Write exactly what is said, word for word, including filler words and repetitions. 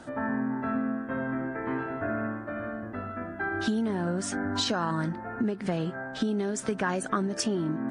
He knows Sean McVay, he knows the guys on the team.